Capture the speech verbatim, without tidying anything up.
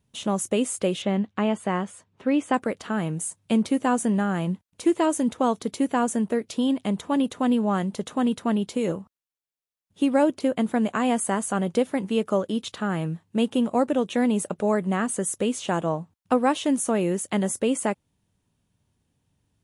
International Space Station I S S three separate times, in two thousand nine, two thousand twelve to two thousand thirteen and twenty twenty-one to twenty twenty-two. He rode to and from the I S S on a different vehicle each time, making orbital journeys aboard NASA's Space Shuttle, a Russian Soyuz and a SpaceX